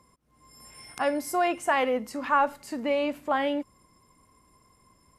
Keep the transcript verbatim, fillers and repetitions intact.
I'm so excited to have today flying